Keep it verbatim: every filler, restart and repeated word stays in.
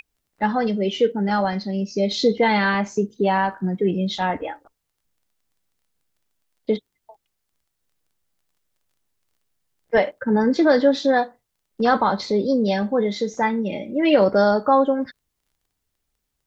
然后你回去可能要完成一些试卷呀、C T 啊，可能就已经十二点了。就是对，可能这个就是你要保持一年或者是三年，因为有的高中